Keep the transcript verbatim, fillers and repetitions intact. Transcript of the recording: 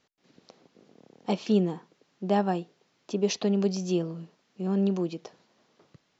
афина давай тебе что нибудь сделаю и он не будет